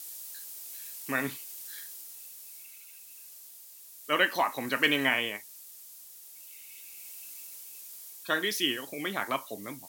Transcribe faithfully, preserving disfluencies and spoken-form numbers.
มันแล้วเรคคอร์ดผมจะเป็นยังไงอ่ะครั้งที่สี่ก็คงไม่อยากรับผมนะหมอ